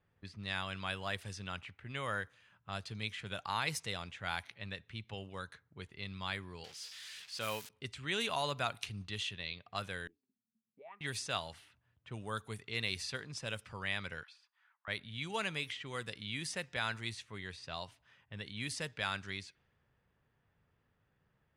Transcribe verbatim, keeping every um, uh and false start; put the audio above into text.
who's now in my life as an entrepreneur uh, to make sure that I stay on track and that people work within my rules. So it's really all about conditioning others, yourself, to work within a certain set of parameters, right? You want to make sure that you set boundaries for yourself and that you set boundaries